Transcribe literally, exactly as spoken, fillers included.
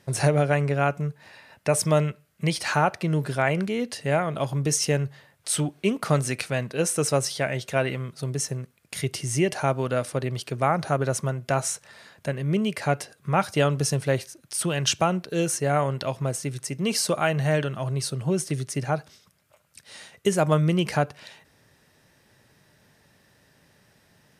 und selber reingeraten, dass man nicht hart genug reingeht, ja, und auch ein bisschen zu inkonsequent ist, das, was ich ja eigentlich gerade eben so ein bisschen kritisiert habe oder vor dem ich gewarnt habe, dass man das dann im Minicut macht, ja, und ein bisschen vielleicht zu entspannt ist, ja, und auch mal das Defizit nicht so einhält und auch nicht so ein hohes Defizit hat, ist aber im Minicut